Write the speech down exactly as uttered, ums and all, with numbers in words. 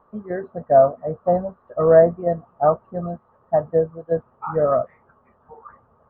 Years ago, a famous Arabian alchemist had visited Europe.